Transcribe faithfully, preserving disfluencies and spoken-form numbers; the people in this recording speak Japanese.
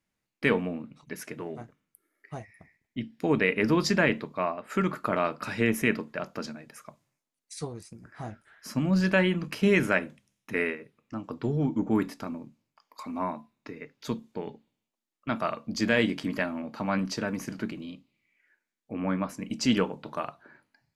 って思うんですけど、はいはいはい。一方で江戸時代とか古くから貨幣制度ってあったじゃないですか。そうですね。はい。その時代の経済ってなんかどう動いてたのかなってちょっとなんか時代劇みたいなのをたまにチラ見するときに思いますね。一両とか